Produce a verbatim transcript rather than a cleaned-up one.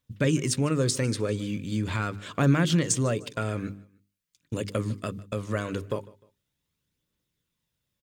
it's one of those things where you you have. I imagine it's like um like a a, a round of box.